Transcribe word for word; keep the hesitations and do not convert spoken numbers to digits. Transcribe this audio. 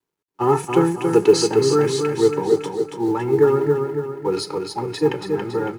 After the Decembrist revolt, Langer was appointed a member of